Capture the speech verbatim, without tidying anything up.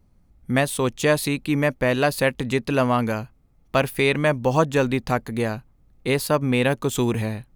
ਮੈਂ ਸੋਚਿਆ ਸੀ ਕਿ ਮੈਂ ਪਹਿਲਾ ਸੈੱਟ ਜਿੱਤ ਲਵਾਂਗਾ ਪਰ ਫਿਰ ਮੈਂ ਬਹੁਤ ਜਲਦੀ ਥੱਕ ਗਿਆ। ਇਹ ਸਭ ਮੇਰਾ ਕਸੂਰ ਹੈ।